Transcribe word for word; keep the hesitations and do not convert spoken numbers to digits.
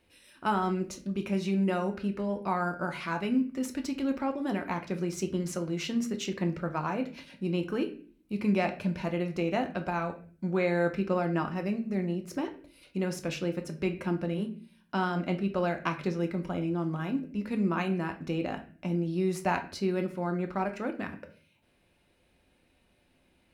um, t- because you know people are are having this particular problem and are actively seeking solutions that you can provide uniquely. You can get competitive data about where people are not having their needs met, you know, especially if it's a big company um, and people are actively complaining online. You can mine that data and use that to inform your product roadmap.